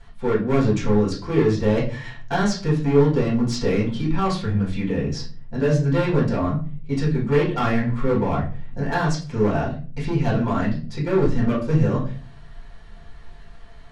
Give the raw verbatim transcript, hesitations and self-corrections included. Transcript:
for it was a Troll as clear as day, asked if the old dame would stay and keep house for him a few days, and as the day went on, he took a great iron crowbar, and asked the lad if he had a mind to go with him up the hill